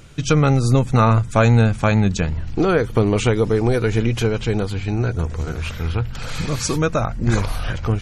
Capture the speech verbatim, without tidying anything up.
Liczymy znów na fajny, fajny dzień. No jak pan marszałek obejmuje, to się liczy raczej na coś innego, powiem szczerze. No w sumie tak. No, jakąś